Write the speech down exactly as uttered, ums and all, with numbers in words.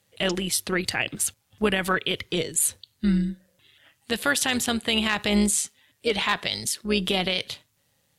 at least three times, whatever it is. Mm. The first time something happens, it happens. We get it.